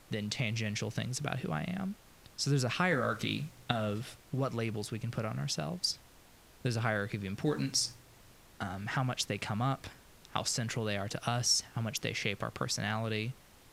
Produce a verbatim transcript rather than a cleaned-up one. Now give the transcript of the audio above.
than tangential things about who I am. So there's a hierarchy of what labels we can put on ourselves. There's a hierarchy of importance, um, how much they come up, how central they are to us, how much they shape our personality,